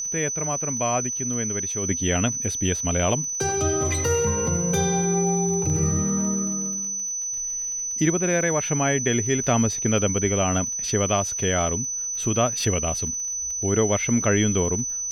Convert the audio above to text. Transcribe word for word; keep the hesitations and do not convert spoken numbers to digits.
ത്തെ എത്രമാത്രം ബാധിക്കുന്നു എന്ന് പരിശോധിക്കുകയാണ് എസ് ബി എസ് മലയാളം. ഇരുപതിലേറെ വർഷമായി ഡൽഹിയിൽ താമസിക്കുന്ന ദമ്പതികളാണ് ശിവദാസ് കെ ആറും സുധ ശിവദാസും. ഓരോ വർഷം കഴിയുന്തോറും